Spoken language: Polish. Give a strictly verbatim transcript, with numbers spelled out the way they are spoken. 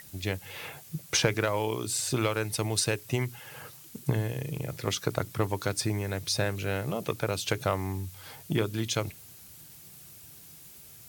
gdzie przegrał z Lorenzo Musettim. Ja troszkę tak prowokacyjnie napisałem, że no to teraz czekam i odliczam